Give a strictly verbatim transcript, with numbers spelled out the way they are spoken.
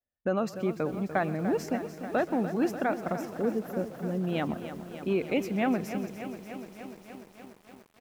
доносят какие-то уникальные мысли, поэтому быстро расходятся на мемы. И эти мемы